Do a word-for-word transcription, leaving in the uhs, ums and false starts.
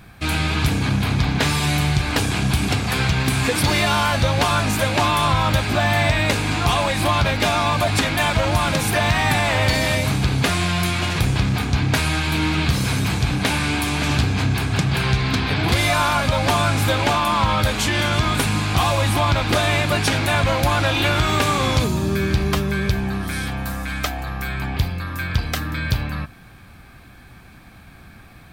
Cause we are the ones that wanna play. Always wanna go, but you never wanna stay. And we are the ones that wanna choose. Always wanna play, but you never wanna lose.